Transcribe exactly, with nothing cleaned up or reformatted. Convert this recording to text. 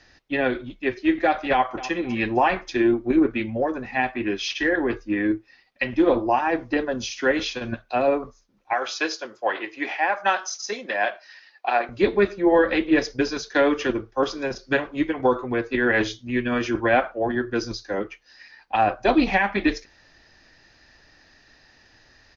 you know, if you've got the opportunity you'd like to, we would be more than happy to share with you and do a live demonstration of our system for you. If you have not seen that, uh, get with your A B S business coach or the person that's been you've been working with here, as you know, as your rep or your business coach. Uh, they'll be happy to